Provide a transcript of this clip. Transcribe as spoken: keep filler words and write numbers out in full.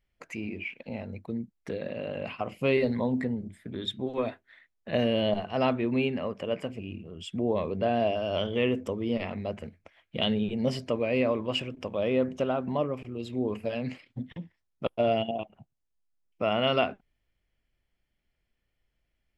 كتير يعني. كنت آه، حرفيا ممكن في الأسبوع آه، ألعب يومين أو ثلاثة في الأسبوع، وده غير الطبيعي عامة. يعني الناس الطبيعية أو البشر الطبيعية بتلعب مرة في الأسبوع، فاهم؟ ف- فأنا لأ.